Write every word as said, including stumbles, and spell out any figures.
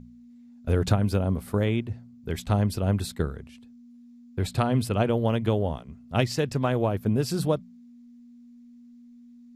There are times that I'm afraid. There's times that I'm discouraged. There's times that I don't want to go on. I said to my wife, and this is what